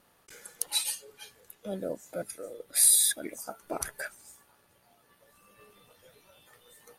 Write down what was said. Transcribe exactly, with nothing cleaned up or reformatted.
Hello perros, Aloha Park.